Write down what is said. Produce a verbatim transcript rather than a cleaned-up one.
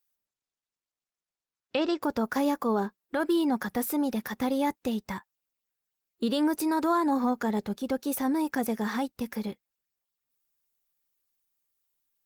エリコとカヤ子はロビーの片隅で語り合っていた。入り口のドアの方から時々寒い風が入ってくる。